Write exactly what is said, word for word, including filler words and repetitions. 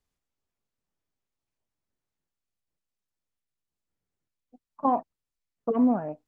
Co- Como é?